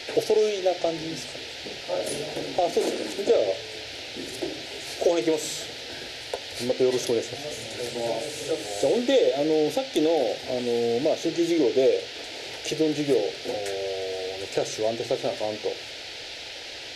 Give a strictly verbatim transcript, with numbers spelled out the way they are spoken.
お揃いな感じですか？はい、あ、そうですね。じゃあ後半いきます。またよろしくお願いします。じゃあほんで、あのさっきの、あの、まあ、新規事業で既存事業のキャッシュを安定させなあかんと